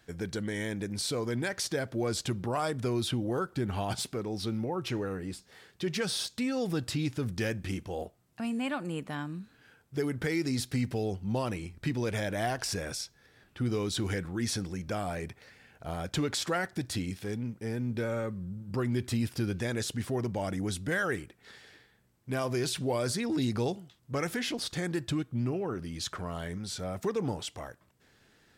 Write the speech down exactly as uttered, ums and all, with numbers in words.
the demand. And so the next step was to bribe those who worked in hospitals and mortuaries to just steal the teeth of dead people. I mean, they don't need them. They would pay these people money, people that had access to those who had recently died, uh, to extract the teeth and, and uh, bring the teeth to the dentist before the body was buried. Now, this was illegal, but officials tended to ignore these crimes uh, for the most part.